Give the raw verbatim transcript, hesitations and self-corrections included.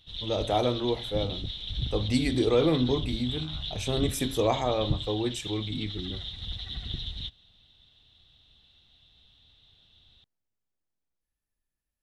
لا تعالى نروح فعلا. طب دي دي قريبة من برج ايفل؟ عشان أنا نفسي بصراحة ما فوتش برج ايفل ده.